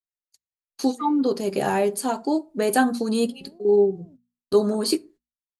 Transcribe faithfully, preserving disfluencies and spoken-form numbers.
구성도 되게 알차고 매장 분위기도 음. 너무 식